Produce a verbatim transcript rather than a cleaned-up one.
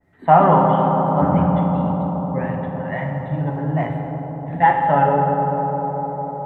Sorrows, something to eat, bread, and you have less. Fat sorrow.